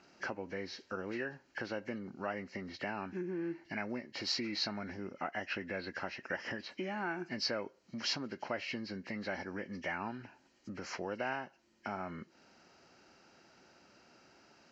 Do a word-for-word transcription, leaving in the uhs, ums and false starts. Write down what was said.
a couple of days earlier because I've been writing things down, mm-hmm. and I went to see someone who actually does Akashic Records. Yeah. And so some of the questions and things I had written down before that, um,